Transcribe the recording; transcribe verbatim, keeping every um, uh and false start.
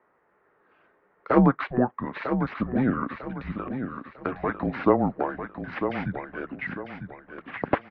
Alex Marcos, Alex Amir, Alex Amir, and Michael Sauerwein, Michael Sauerwein, and